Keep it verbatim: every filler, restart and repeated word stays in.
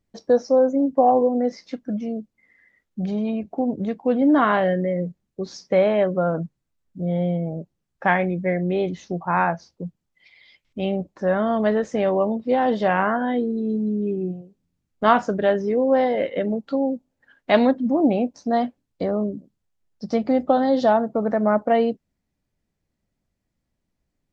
as pessoas empolgam nesse tipo de, de, cu- de culinária, né? Costela, é, carne vermelha, churrasco. Então, mas assim, eu amo viajar e nossa, o Brasil é, é muito é muito bonito, né? Eu, eu tenho que me planejar, me programar para ir